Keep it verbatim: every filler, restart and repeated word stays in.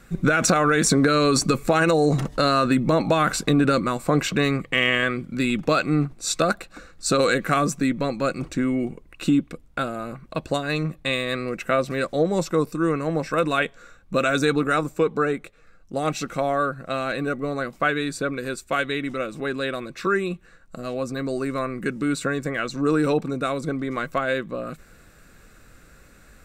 That's how racing goes. The final, uh, the bump box ended up malfunctioning and the button stuck. So it caused the bump button to keep uh, applying, and which caused me to almost go through and almost red light. But I was able to grab the foot brake, launch the car, uh, ended up going like a five eighty-seven to his five eighty, but I was way late on the tree. I uh, wasn't able to leave on good boost or anything. I was really hoping that that was going to be my five... Uh,